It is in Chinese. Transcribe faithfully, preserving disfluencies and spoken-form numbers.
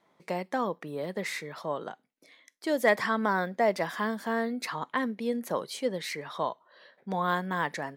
该道别的时候了。就在他们带着憨憨朝岸边走去的时候，莫安娜转